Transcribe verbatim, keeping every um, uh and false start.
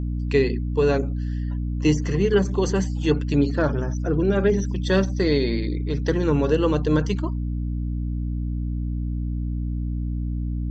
que puedan describir las cosas y optimizarlas. ¿Alguna vez escuchaste el término modelo matemático?